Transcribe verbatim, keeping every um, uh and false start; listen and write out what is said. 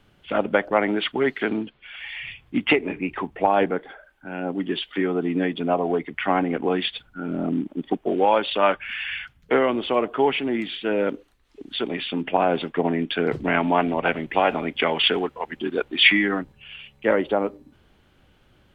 started back running this week, and he technically could play, but uh, we just feel that he needs another week of training at least, um, football-wise. So we're on the side of caution. He's uh, certainly some players have gone into round one not having played. I think Joel Selwood would probably do that this year, and Gary's done it